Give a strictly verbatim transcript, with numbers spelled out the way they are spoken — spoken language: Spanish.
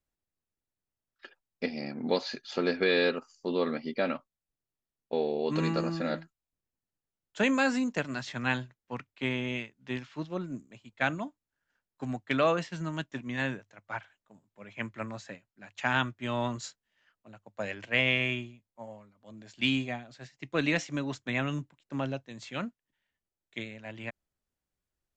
Eh, ¿vos solés ver fútbol mexicano o otro Mm, internacional? soy más de internacional, porque del fútbol mexicano, como que luego a veces no me termina de atrapar, como por ejemplo, no sé, la Champions, o la Copa del Rey, o la Bundesliga, o sea, ese tipo de ligas sí me gustan, me llaman un poquito más la atención que la liga.